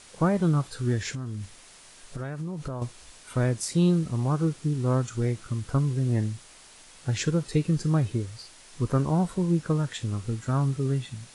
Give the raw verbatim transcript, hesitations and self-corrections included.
quiet enough to reassure me, but I have no doubt if I had seen a moderately large wave come tumbling in, I should have taken to my heels, with an awful recollection of her drowned relations.